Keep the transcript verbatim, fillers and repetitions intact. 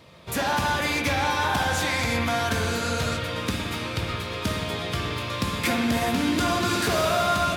다리가始まる仮面の向こう